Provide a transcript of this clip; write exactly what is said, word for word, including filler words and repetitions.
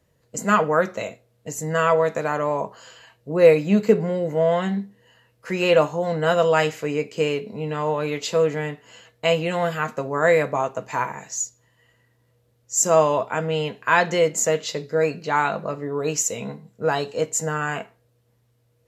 It's not worth it. It's not worth it at all. Where you could move on, create a whole nother life for your kid, you know, or your children, and you don't have to worry about the past. So, I mean, I did such a great job of erasing. Like, it's not,